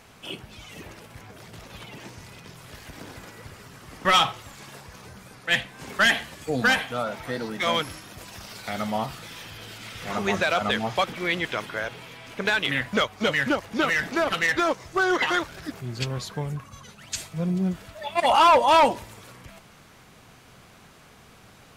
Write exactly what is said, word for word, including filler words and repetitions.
Bruh. Ray. Ray. Oh my Ray. god, fatally going. Panama. Panama. Who is that up Panama. there? Fuck you and your dumb crab. Come down here. Come here. No, no, here. no, no, here. no, Come here. no, wait, wait, wait. He's in our spawn. Let him live. Oh, oh, oh!